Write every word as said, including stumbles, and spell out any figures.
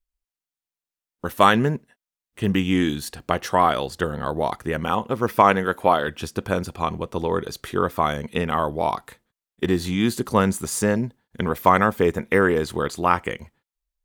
Refinement can be used by trials during our walk. The amount of refining required just depends upon what the Lord is purifying in our walk. It is used to cleanse the sin and refine our faith in areas where it's lacking.